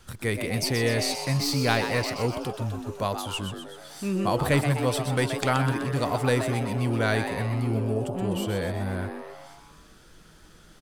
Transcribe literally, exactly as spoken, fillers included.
gekeken. N C S, N C I S ook tot een bepaald seizoen. Mm-hmm. Maar op een gegeven moment was ik een beetje klaar met iedere aflevering een nieuw lijk en een nieuwe moord oplossen. En, uh,